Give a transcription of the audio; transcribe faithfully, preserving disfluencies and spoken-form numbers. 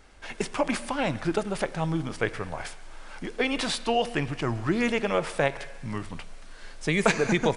It's probably fine because it doesn't affect our movements later in life. You only need to store things which are really going to affect movement. So you think that people